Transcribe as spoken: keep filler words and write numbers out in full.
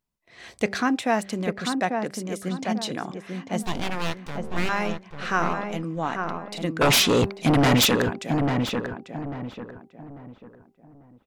The contrast in their the perspectives in their is intentional, is intentional as they interact as why, how, and what how to negotiate in a management contract.